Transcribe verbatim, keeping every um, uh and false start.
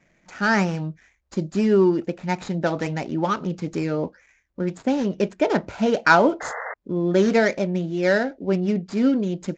time to do the connection building that you want me to do, we're saying it's going to pay out later in the year when you do need to